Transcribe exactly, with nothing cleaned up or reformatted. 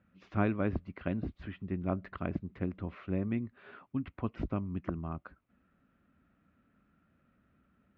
Teilweise die Grenze zwischen den Landkreisen Teltow-Fläming und Potsdam-Mittelmark.